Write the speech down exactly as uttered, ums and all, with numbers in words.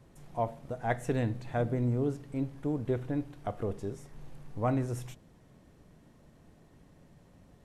of the accident have been used in two different approaches. One is a